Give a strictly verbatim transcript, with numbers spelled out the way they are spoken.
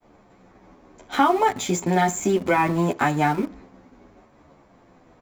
How much is Nasi Briyani Ayam?